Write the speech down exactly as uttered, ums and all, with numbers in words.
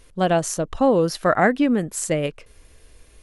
Let us suppose, for argument's sake,